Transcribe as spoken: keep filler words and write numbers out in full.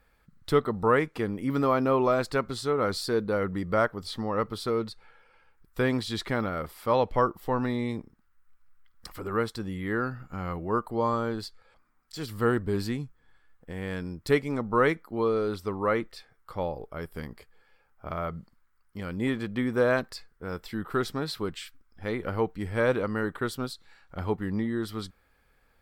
took a break, and even though I know last episode I said I would be back with some more episodes, things just kind of fell apart for me for the rest of the year, uh, work-wise. Just very busy, and taking a break was the right call, I think. Uh, you know, needed to do that uh, through Christmas, which, hey, I hope you had a Merry Christmas. I hope your New Year's was